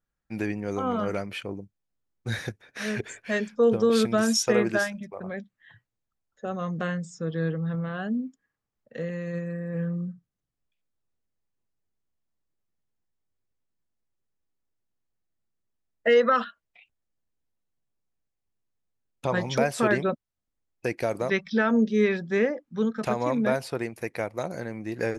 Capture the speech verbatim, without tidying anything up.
Ben de bilmiyordum, bunu Aa, öğrenmiş oldum. evet, handball Tamam, doğru. şimdi Ben şeyden sorabilirsiniz gittim. bana. Evet. Tamam, ben soruyorum hemen. Ee, eyvah. Ay, Tamam, ben çok sorayım pardon. tekrardan. Reklam girdi. Bunu kapatayım Tamam, mı? ben sorayım tekrardan. Önemli değil. Evet.